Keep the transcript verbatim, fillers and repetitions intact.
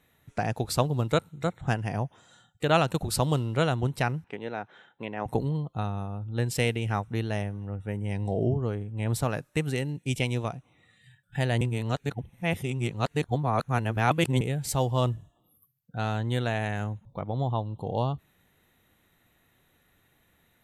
Tại cuộc sống của mình rất rất hoàn hảo. Cái đó là cái cuộc sống mình rất là muốn tránh. Kiểu như là ngày nào cũng uh, lên xe đi học, đi làm, rồi về nhà ngủ, rồi ngày hôm sau lại tiếp diễn y chang như vậy. Hay là những nghiện ngất tiếc cũng khác khi nghiện ngất tiếc cũng bỏ hoàn báo biết nghĩa sâu hơn. Uh, như là Quả bóng màu hồng của